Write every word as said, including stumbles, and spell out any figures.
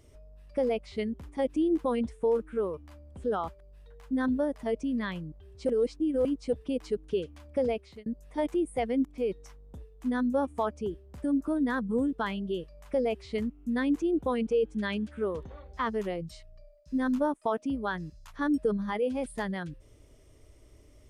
Collection, thirteen point four crore. Flop. Number thirty-nine. Roshni Roi Chupke Chupke. Collection, thirty-seventh hit. Number forty. Tumko Na Bhool Payenge. Collection, nineteen point eight nine crore. Average. Number forty-one. Hum Tumhare Hai Sanam.